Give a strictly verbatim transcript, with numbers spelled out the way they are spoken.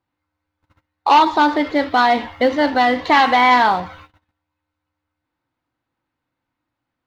All songs written by Isobel Campbell.